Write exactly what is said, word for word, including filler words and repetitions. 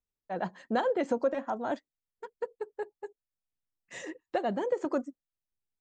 だから、なんでそこでハマるだからなんでそこで